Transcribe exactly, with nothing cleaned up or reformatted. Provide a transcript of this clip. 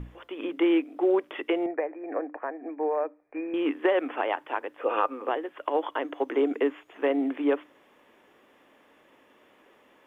die Idee gut, in Berlin und Brandenburg dieselben Feiertage zu haben, weil es auch ein Problem ist, wenn wir